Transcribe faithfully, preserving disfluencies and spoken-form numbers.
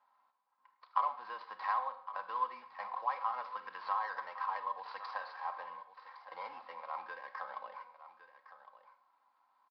I don't possess the talent, ability, and quite honestly the desire to make high-level success happen in anything that I'm good at currently.